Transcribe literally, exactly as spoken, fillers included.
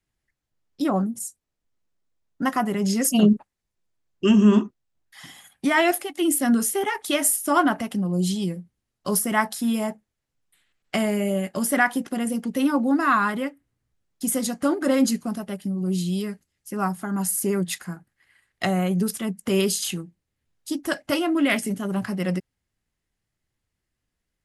e homens na cadeira de gestão. Sim. Uhum. E aí eu fiquei pensando, será que é só na tecnologia? Ou será que é, é- ou será que, por exemplo, tem alguma área que seja tão grande quanto a tecnologia, sei lá, farmacêutica, é, indústria têxtil, que t- tenha mulher sentada na cadeira